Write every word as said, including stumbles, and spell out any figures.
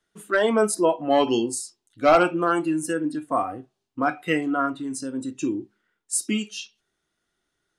Frame and slot models, Garrett nineteen seventy-five, McKay nineteen seventy-two, speech